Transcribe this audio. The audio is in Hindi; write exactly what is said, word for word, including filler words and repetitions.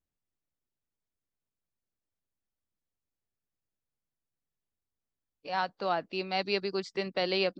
याद तो आती है, मैं भी अभी कुछ दिन पहले ही